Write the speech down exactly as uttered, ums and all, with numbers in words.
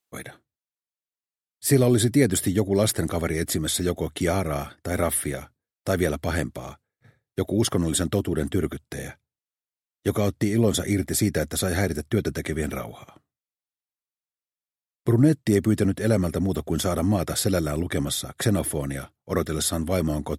Siellä olisi tietysti joku lastenkaveri etsimässä joko Kiaraa tai Raffiaa, tai vielä pahempaa, joku uskonnollisen totuuden tyrkyttäjä, joka otti ilonsa irti siitä, että sai häiritä työtä tekevien rauhaa. Brunetti ei pyytänyt elämältä muuta kuin saada maata selällään lukemassa Xenofonia odotellessaan vaimoaan kotiin.